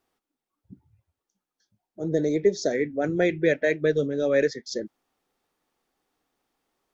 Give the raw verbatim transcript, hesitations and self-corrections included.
On the negative side, one might be attacked by the Omega virus itself.